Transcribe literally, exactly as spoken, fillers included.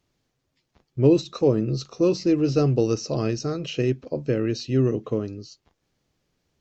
Most coins closely resemble the size and shape of various euro coins.